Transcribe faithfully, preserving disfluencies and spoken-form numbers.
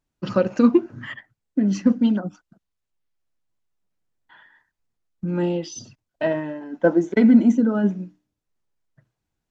الخرطوم. بنشوف مين أصلا. ماشي. آه طب ازاي بنقيس الوزن؟